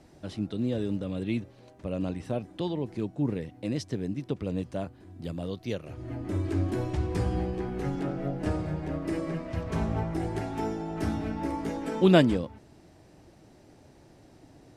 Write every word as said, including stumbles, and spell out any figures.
la sintonía de Onda Madrid para analizar todo lo que ocurre en este bendito planeta llamado Tierra. Un año